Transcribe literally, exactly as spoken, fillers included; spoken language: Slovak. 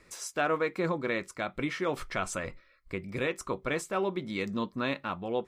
Z starovekého Grécka prišiel v čase, keď Grécko prestalo byť jednotné a bolo